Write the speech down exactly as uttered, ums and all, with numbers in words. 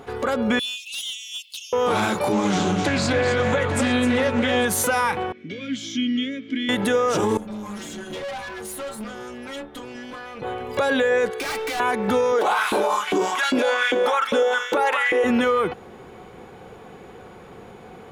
пробил. Ты же в эти небеса больше не придешь. Неосознанный туман палит как огонь. Пьяный гордый паренек.